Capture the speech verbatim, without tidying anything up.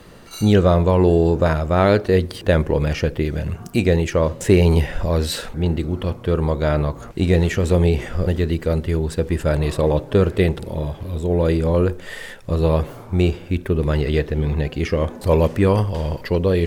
Nyilvánvalóvá vált egy templom esetében. Igenis a fény az mindig utat tör magának, igenis az, ami a negyedik Antiochus Epiphanes alatt történt az olajjal, az a mi hittudományi egyetemünknek is az alapja, a csoda,